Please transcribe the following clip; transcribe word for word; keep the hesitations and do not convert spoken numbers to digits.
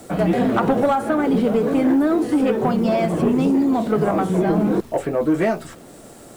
A população L G B T não se reconhece em nenhuma programação. Ao final do evento,